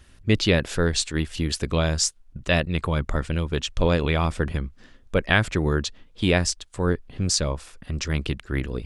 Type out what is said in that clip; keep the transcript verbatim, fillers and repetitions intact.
Mitya at first refused the glass that Nikolai Parfenovitch politely offered him, but afterwards he asked for it himself and drank it greedily.